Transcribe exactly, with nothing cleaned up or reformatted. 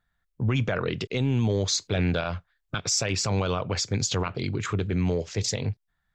reburied in more splendour at, say, somewhere like Westminster Abbey, which would have been more fitting.